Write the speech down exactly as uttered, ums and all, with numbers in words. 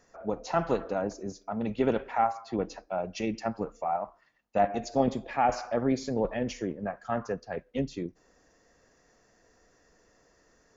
what template does is I'm going to give it a path to a, t a Jade template file that it's going to pass every single entry in that content type into.